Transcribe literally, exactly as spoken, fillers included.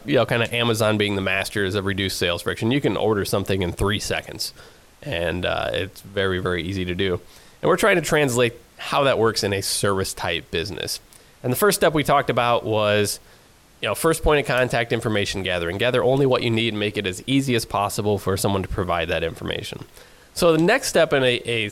you know, kind of Amazon being the masters of reduced sales friction. You can order something in three seconds, and uh, it's very, very easy to do. And we're trying to translate how that works in a service-type business. And the first step we talked about was, you know, first point of contact information gathering. Gather only what you need and make it as easy as possible for someone to provide that information. So the next step in a, a